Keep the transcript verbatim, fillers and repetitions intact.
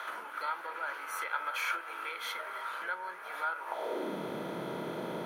urugamba barize amashuri menshi nabo ntibaruhuka